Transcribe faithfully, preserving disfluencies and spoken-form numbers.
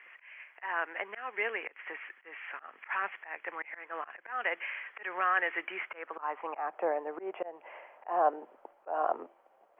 Um, and now really it's this, this um, prospect, and we're hearing a lot about it, that Iran is a destabilizing actor in the region, um, um,